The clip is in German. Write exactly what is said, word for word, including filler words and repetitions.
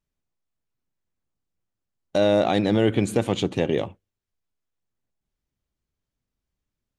Äh, ein American Staffordshire Terrier.